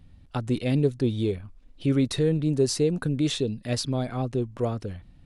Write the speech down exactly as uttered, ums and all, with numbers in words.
At the end of the year, he returned in the same condition as my other brother.